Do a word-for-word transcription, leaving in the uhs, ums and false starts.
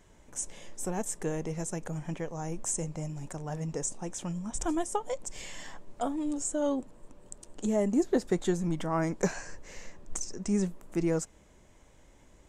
So that's good. It has like one hundred likes and then like eleven dislikes from the last time I saw it. Um, so yeah, and these are just pictures of me drawing. These videos